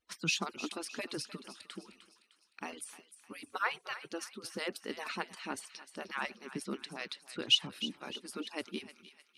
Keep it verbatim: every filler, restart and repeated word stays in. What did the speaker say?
hast du schon und was könntest du noch tun? Als Reminder, dass du selbst in der Hand hast, deine eigene Gesundheit zu erschaffen, weil du Gesundheit eben